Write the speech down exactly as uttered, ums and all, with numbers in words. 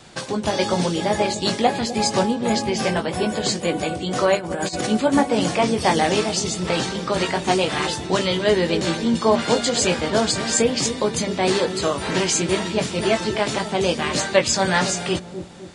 Junta de Comunidades y plazas disponibles desde novecientos setenta y cinco euros. Infórmate en calle Talavera sesenta y cinco de Cazalegas o en el nueve veinticinco, ochocientos setenta y dos, seiscientos ochenta y ocho. Residencia Geriátrica Cazalegas. Personas que